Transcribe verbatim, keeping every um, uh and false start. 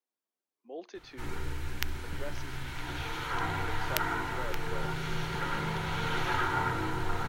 Multitude addresses each except red.